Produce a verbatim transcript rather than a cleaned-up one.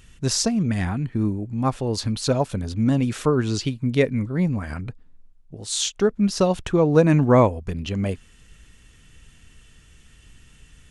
The same man who muffles himself in as many furs as he can get in Greenland will strip himself to a linen robe in Jamaica.